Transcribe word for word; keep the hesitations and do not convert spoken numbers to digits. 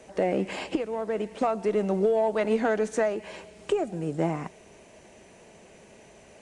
day. He had already plugged it in the wall when he heard her say, "Give me that."